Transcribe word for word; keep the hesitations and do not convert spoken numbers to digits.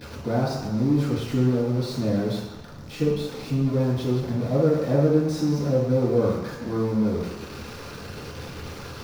Grass and leaves were strewn over the snares. Chips, hewn branches, and other evidences of their work were removed.